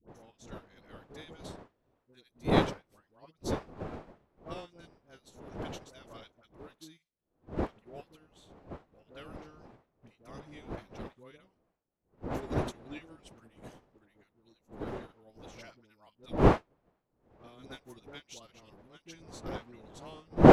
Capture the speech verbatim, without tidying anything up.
Hollister and Eric Davis. Then at D H, I had Frank Robinson. Um, then as for the pitching staff, I had Matt Brixey, Bucky Walters, Paul Derringer, Pete Donahue, and Johnny Cueto. For the two relievers, pretty, pretty good relief corps here. Aroldis Chapman and Rob Dillon. Uh, and then for the bench slash honorable mentions, I have Noel Zahn,